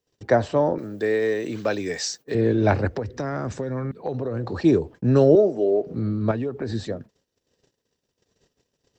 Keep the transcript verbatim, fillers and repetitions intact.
caso de invalidez. Eh, las respuestas fueron hombros encogidos. No hubo mayor precisión.